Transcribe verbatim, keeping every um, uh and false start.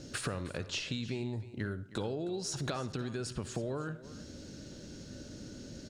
from achieving your goals. I've gone through this before.